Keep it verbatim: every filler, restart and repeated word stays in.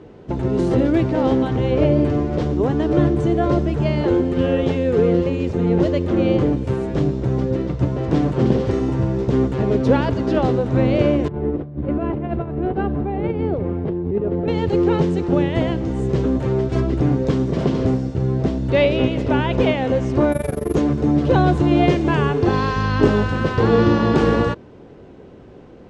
You still recall my name when the months it all began. You released me with a kiss. Never tried to draw the veil. If I ever could have failed, you'd have been the consequence. Dazed by careless words, closely in my mind.